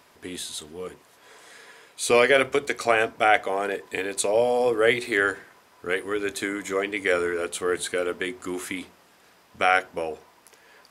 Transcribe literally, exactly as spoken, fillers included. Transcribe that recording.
pieces of wood. So I got to put the clamp back on it, and it's all right here, right where the two join together. That's where it's got a big goofy back bow.